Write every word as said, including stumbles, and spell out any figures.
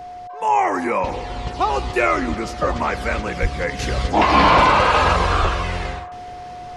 Mario! How dare you disturb my family vacation?